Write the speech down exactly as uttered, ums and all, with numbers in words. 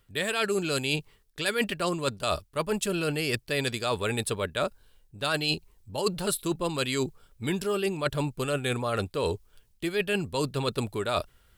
డెహ్రాడూన్లోని Clement town వద్ద ప్రపంచంలోనే ఎత్తైనదిగా వర్ణించబడ్డ దాని బౌద్ధ స్థూపం మరియు మిండ్రోలింగ్ మఠం పునర్నిర్మాణంతో టిబెటన్ బౌద్ధమతం కూడా